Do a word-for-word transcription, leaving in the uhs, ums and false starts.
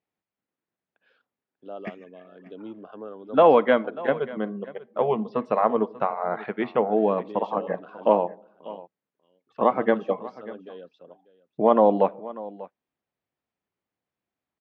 لا، لا، أنا ما جميل، محمد رمضان لا هو بصراحة جامد، جامد من من أول مسلسل عمله بتاع حبيشة وهو حبيشة بصراحة جامد، وابن حلال، آه، آه، بصراحة أنا جامد أوي، هاشوفه السنة الجاية بصراحة. وأنا والله.